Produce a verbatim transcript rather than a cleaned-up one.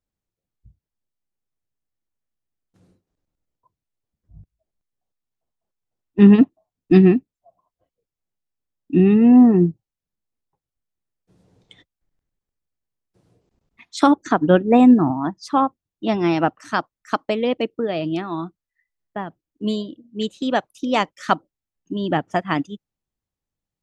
อือฮึ อือฮึ อืม ชอบขับรถเล่นเหรอ? ชอบยังไงอะ แบบขับ ขับไปเรื่อยไปเปื่อย อย่างเงี้ยเหรอ? แบบมี มีที่แบบที่อยากขับ มีแบบสถานที่